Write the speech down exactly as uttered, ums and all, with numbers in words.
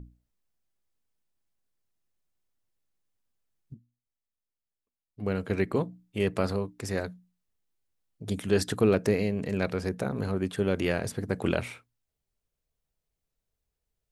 Bueno, qué rico. Y de paso que sea, que incluyas chocolate en, en la receta, mejor dicho, lo haría espectacular.